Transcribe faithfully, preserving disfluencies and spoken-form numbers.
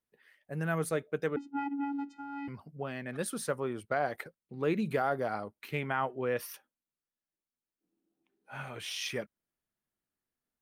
And then I was like, but there was when, and this was several years back, Lady Gaga came out with, oh shit.